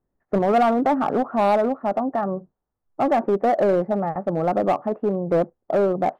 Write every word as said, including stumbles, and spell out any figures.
สมมติเวลามันไปหาลูกค้าแล้วลูกค้าต้องการต้องการฟีเจอร์ A ใช่ไหมสมมติเราไปบอกให้ทีมเดฟเออแบบ